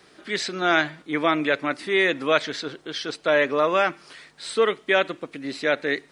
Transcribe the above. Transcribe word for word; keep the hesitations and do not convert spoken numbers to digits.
Написано Евангелие от Матфея, двадцать шестая глава, с сорок пятого по пятидесятый